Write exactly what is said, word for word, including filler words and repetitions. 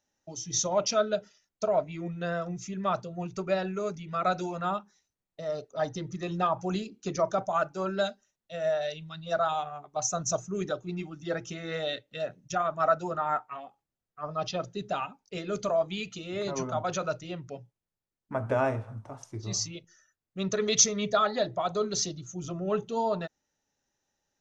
o sui social, trovi un, un filmato molto bello di Maradona eh, ai tempi del Napoli, che gioca a paddle eh, in maniera abbastanza fluida, quindi vuol dire che eh, già Maradona ha, ha una certa età e lo trovi che Cavolo. giocava già da tempo. Ma dai, fantastico. Sì, sì. Mentre invece in Italia il paddle si è diffuso molto nel